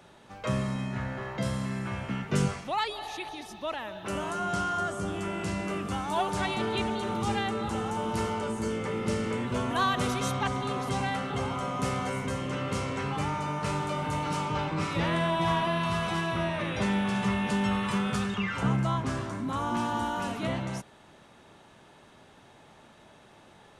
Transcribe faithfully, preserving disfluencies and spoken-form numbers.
Volají všichni sborem. Holka je divným dvorem. Mládeži špatným vzorem. Hlava má je.